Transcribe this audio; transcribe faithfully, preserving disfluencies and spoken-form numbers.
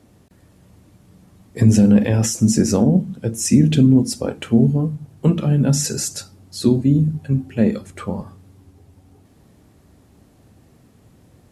In seiner ersten Saison erzielte nur zwei Tore und einen Assist sowie ein Play-off-Tor.